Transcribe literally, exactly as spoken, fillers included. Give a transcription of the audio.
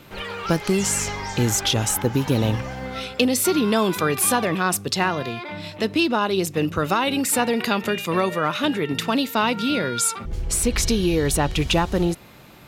But this is just the beginning. In a city known for its Southern hospitality, the Peabody has been providing Southern comfort for over one hundred twenty-five years. sixty years after Japanese